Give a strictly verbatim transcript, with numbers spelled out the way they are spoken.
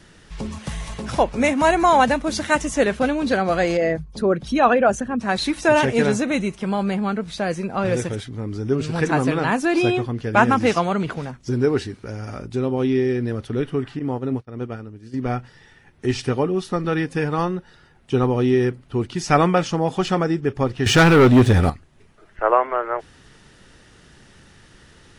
خب مهمان ما آمدن پشت خط تلفنمون، جناب آقای ترکی. آقای راسخ هم تشریف دارن. اجازه بدید که ما مهمان رو بیشتر از این آقای راسخ زنده باشید خیلی ممنونم نذاریم، بعد من پیغاما رو میخونم. زنده باشید. جناب آقای نعمت الله ترکی، معاون محترم برنامه‌ریزی و اشتغال استانداری تهران. جناب آقای ترکی سلام بر شما، خوش آمدید به پارک شهر رادیو تهران. سلام، منم